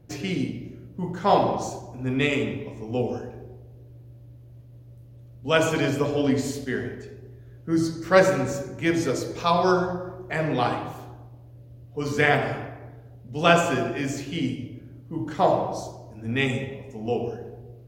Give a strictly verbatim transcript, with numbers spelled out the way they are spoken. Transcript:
is he who comes in the name of the Lord. Blessed is the Holy Spirit, whose presence gives us power and life. Hosanna, blessed is he who comes in the name of the Lord.